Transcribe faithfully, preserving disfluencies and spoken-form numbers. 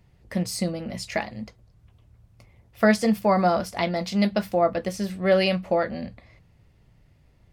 consuming this trend. First and foremost, I mentioned it before, but this is really important.